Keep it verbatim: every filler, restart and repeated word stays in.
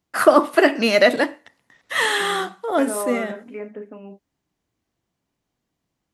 Compran y era la Sí, o pero los sea. clientes son